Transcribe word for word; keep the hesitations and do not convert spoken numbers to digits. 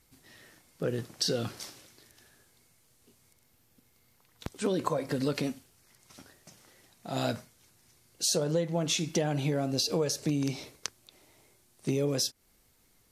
but it's, uh, it's really quite good looking. Uh, so I laid one sheet down here on this O S B, the O S